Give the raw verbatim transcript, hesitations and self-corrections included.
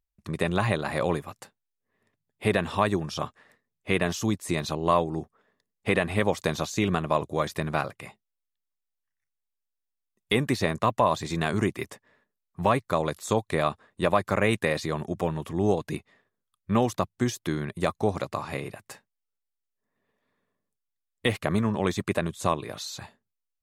että miten lähellä he olivat. Heidän hajunsa, heidän suitsiensa laulu, heidän hevostensa silmänvalkuaisten välke. Entiseen tapaasi sinä yritit, vaikka olet sokea ja vaikka reiteesi on uponnut luoti, nousta pystyyn ja kohdata heidät. Ehkä minun olisi pitänyt sallia se.